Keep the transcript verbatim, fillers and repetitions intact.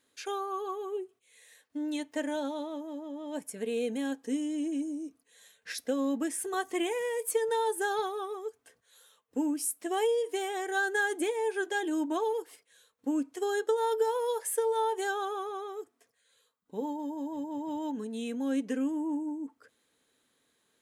Не трать время ты, чтобы смотреть назад. Пусть твои вера, надежда, любовь путь твой благословят. Помни, мой друг,